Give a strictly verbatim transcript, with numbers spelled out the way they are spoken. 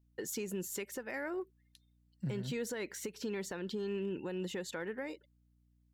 season six of Arrow, mm-hmm. and she was like sixteen or seventeen when the show started, right?